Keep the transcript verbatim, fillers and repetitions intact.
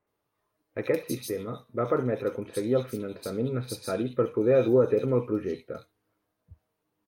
Aquest sistema va permetre aconseguir el finançament necessari per poder dur a terme el projecte.